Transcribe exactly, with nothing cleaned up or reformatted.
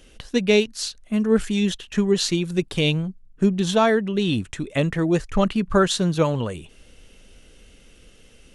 to the gates and refused to receive the king, who desired leave to enter with twenty persons only.